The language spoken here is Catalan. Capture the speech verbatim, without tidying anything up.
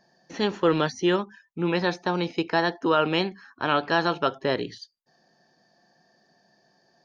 Aquesta informació només està unificada actualment en el cas dels bacteris.